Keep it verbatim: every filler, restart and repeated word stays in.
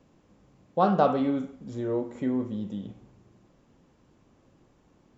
one W zero Q V D